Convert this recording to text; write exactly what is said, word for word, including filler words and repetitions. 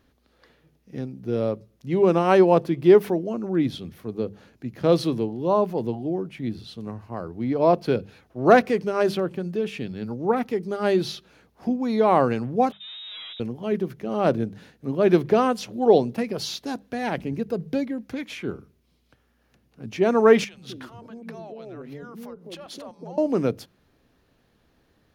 And uh, you and I ought to give for one reason, for the because of the love of the Lord Jesus in our heart. We ought to recognize our condition and recognize who we are and what in light of God and in light of God's world, and take a step back and get the bigger picture. And generations come and go, and they're here for just a moment of time.